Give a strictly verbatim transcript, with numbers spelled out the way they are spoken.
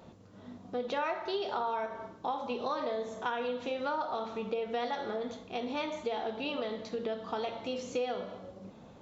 Majority are of the owners are in favour of redevelopment and hence their agreement to the collective sale.